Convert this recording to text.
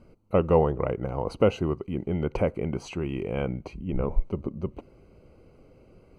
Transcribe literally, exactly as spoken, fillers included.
are going right now, especially with in the tech industry, and you know the the